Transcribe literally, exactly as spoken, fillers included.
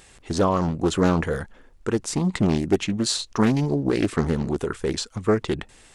His arm was round her, but it seemed to me that she was straining away from him with her face averted.